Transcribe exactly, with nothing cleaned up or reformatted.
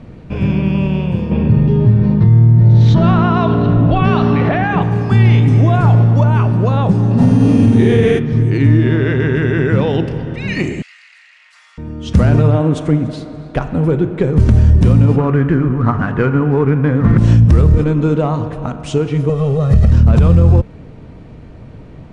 Someone help me! Wow, wow, wow! It helped me. Stranded on the streets, got nowhere to go. Don't know what to do, I don't know what to know. Groping in the dark, I'm searching for a light. I don't know what